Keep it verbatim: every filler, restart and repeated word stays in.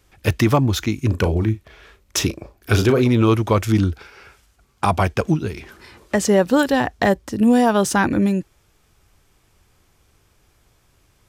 at det var måske en dårlig ting? Altså det var egentlig noget, du godt ville arbejde dig ud af? Altså jeg ved da, at nu har jeg været sammen med min